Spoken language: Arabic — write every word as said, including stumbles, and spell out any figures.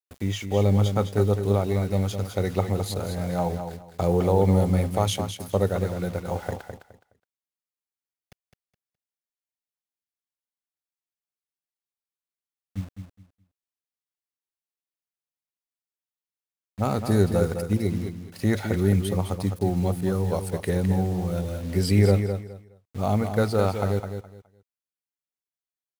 مفيش ولا مشهد تقدر تقول عليه ان ده مشهد خارج لحم السقا يعني، او او اللي هو ما ما ينفعش تتفرج عليه اولادك او حاجه. لا كتير، ده كتير كتير حلوين بصراحه، تيتو ومافيا وافريكانو وجزيره، عامل كذا حاجات.